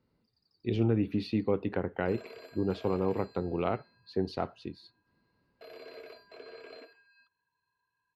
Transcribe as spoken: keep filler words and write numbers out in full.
És un edifici gòtic arcaic d'una sola nau rectangular, sense absis.